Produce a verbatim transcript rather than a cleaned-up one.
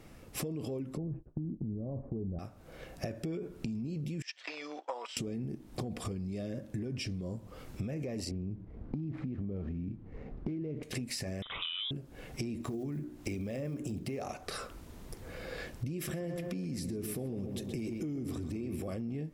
von rôle construit et enfouena, un peu in industrio en soins comprenant logement, magasin, infirmerie, électrique salle, école et même un théâtre. Différentes pièces de fonte et œuvres d'évoigne